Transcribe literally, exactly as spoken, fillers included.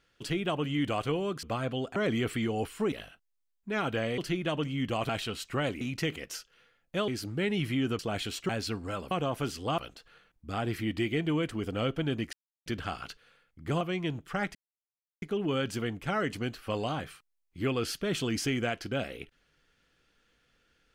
T W dot org's Bible Australia for your free. Nowadays, T W dot Australia e-tickets. Else many view the slash Australia as irrelevant, but offers relevant. But if you dig into it with an open and excited heart, loving and practical words of encouragement for life, you'll especially see that today.